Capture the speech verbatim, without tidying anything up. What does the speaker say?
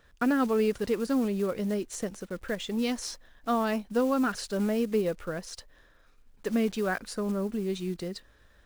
I now believe that it was only your innate sense of oppression, yes, I, though a master, may be oppressed, that made you act so nobly as you did.